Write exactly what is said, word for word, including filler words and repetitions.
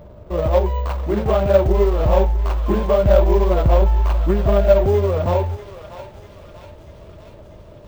We run that wood, ho. We run that wood, ho. We run that wood, ho.